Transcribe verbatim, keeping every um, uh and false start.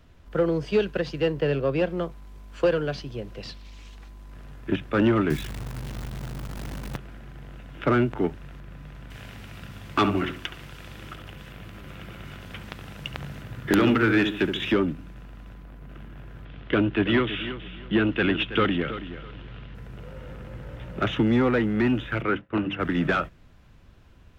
pronunció el presidente del gobierno fueron las siguientes. Españoles, Franco ha muerto. El hombre de excepción, que ante Dios y ante la historia asumió la inmensa responsabilidad